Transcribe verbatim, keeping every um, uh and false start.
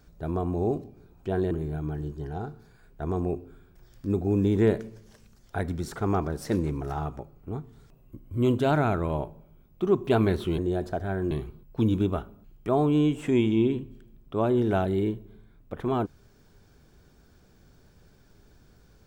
ဓမ္မမို့ပြန်လဲနေရမှနေကြလားဓမ္မမို့ငကူနေတဲ့ I D P စခန်းမှာပဲဆက်နေမလားပေါ့နော်ညွန်ကြားတာတော့သူတို့ပြန်မယ်ဆိုရင်နေရာချထားတဲ့နေကူညီပေးပါပြောင်းရေးရွှေရေးတွားရေးလာရေးပထမ